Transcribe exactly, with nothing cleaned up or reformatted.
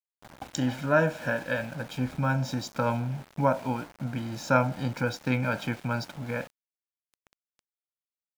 If life had an achievement system, what would be some interesting achievements to get?